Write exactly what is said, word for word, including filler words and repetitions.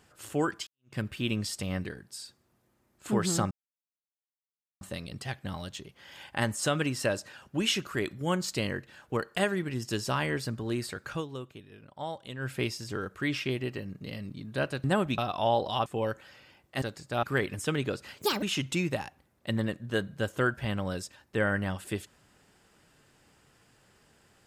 fourteen competing standards for mm-hmm. something in technology. And somebody says, we should create one standard where everybody's desires and beliefs are co-located and all interfaces are appreciated and, and, da, da, and that would be uh, all odd for and da, da, da, great. And somebody goes, yeah, we should do that. And then it, the, the third panel is, there are now fifty